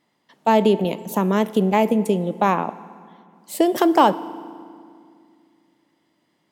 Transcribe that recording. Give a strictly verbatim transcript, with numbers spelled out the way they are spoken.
ปลาดิบเนี่ยสามารถกินได้จริงๆหรือเปล่าซึ่งคำตอบ